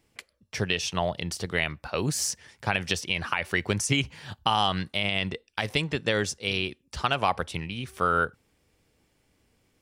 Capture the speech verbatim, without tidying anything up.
traditional Instagram posts, kind of just in high frequency. Um, and I think that there's a ton of opportunity for